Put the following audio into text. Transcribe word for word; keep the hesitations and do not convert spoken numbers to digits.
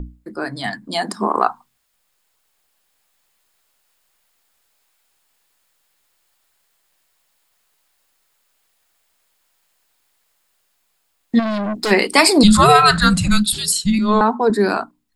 这个年年头了。嗯，对，但是你说它的整体的剧情啊，或者